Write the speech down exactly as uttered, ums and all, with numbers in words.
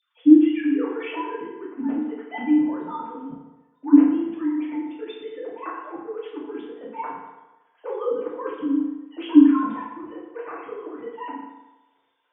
Huge tree overshadowed with roots extending horizontally, or steep branch transverse into the path, also a subversive impact. Solos of Porky have shown contact with, with hydrolord attacks.